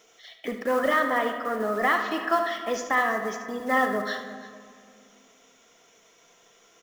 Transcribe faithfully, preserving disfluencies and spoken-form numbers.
El programa iconográfico estaba destinado